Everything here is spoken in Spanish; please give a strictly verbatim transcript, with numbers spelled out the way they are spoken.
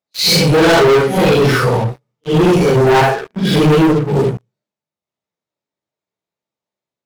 Se dio la vuelta y dijo, ¿queréis de lugar?